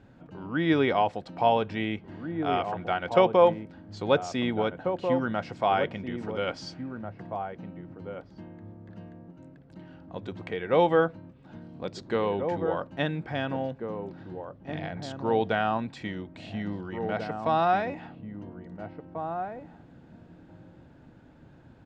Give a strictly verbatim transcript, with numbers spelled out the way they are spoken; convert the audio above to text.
really awful topology really uh, from Dynatopo. So let's uh, see what QRemeshify so can do for this. QRemeshify can do for this. I'll duplicate it over. Let's go to our N panel go to our N and panel scroll down to QRemeshify. QRemeshify.